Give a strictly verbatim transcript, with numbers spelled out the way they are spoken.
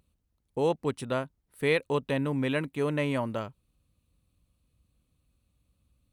ਉਹ ਪੁੱਛਦਾ, ਫੇਰ ਉਹ ਤੈਨੂੰ ਮਿਲਣ ਕਿਉਂ ਨਹੀਂ ਆਉਂਦਾ.